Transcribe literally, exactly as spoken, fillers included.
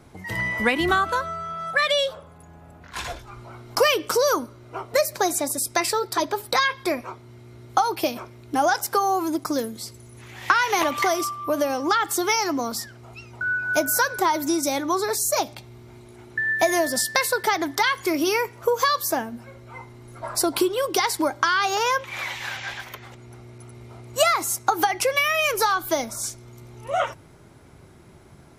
Ready, Martha? Ready! Great clue! This place has a special type of doctor. Okay, now let's go over the clues. I'm at a place where there are lots of animals. And sometimes these animals are sick. And there's a special kind of doctor here who helps them. So can you guess where I am? Yes, a veterinarian's office.